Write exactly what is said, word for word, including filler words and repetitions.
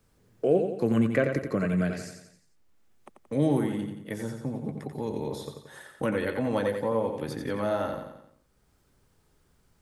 o comunicarte con animales. Uy, eso es como un poco dudoso. Bueno, ya como manejo pues idioma